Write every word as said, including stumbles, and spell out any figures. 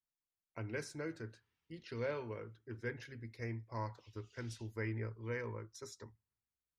Unless noted, each railroad eventually became part of the Pennsylvania Railroad system.